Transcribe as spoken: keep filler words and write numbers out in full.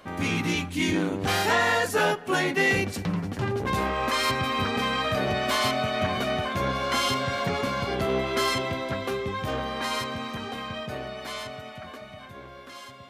P D Q has a play date.